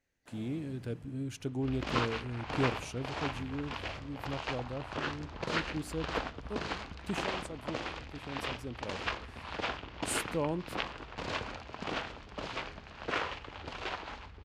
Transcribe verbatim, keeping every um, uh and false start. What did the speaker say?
te, szczególnie te pierwsze, wychodziły w nakładach kilkuset, no, tysiąca, dwóch tysięcy egzemplarzy. Stąd